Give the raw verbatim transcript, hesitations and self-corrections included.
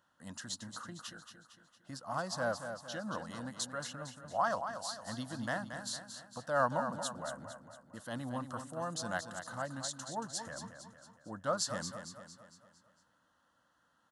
interesting creature. His eyes have generally an expression of wildness and even madness, but there are moments when, if anyone performs an act of kindness towards him, or does him